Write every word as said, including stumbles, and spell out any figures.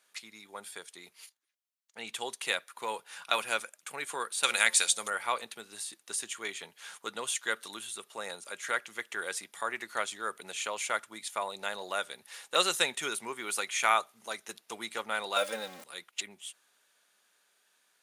P D one fifty. And he told Kip, quote, "I would have twenty-four seven access no matter how intimate the, the situation. With no script, the loosest of plans, I tracked Victor as he partied across Europe in the shell-shocked weeks following nine eleven. That was the thing, too. This movie was, like, shot, like, the, the week of nine eleven, and, like, James